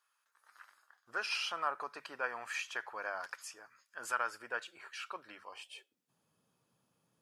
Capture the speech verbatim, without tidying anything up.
Wyższe narkotyki dają wściekłe reakcje. Zaraz widać ich szkodliwość.